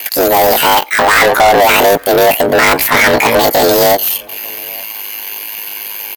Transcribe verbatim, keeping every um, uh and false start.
की गई है। अवान को न्याय के लिए खिदमत फराहम करने के लिए